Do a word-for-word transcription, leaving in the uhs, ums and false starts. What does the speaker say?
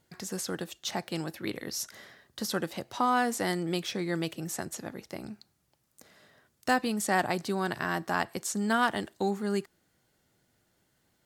as a sort of check-in with readers, to sort of hit pause and make sure you're making sense of everything. That being said, I do want to add that it's not an overly